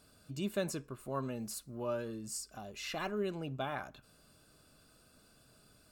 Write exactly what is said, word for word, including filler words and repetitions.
Defensive performance was uh, shatteringly bad.